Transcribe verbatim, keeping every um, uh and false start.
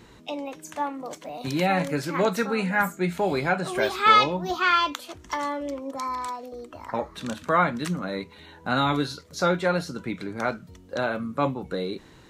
And it's Bumblebee. Yeah, because what did we have before? We had a stress we had, ball. We had um, the leader. Optimus Prime, didn't we? And I was so jealous of the people who had um, Bumblebee.